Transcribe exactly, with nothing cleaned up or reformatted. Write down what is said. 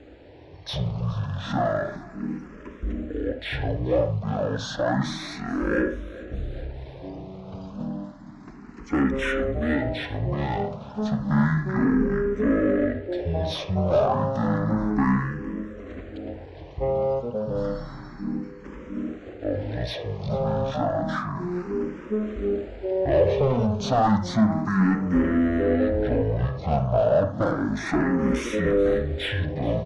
注意一下，千万不要摔死哦！在前面，前面这边有一个凸出来的杯，然后从这边下去，然后在这边呢有一个拿宝山的视频，记得。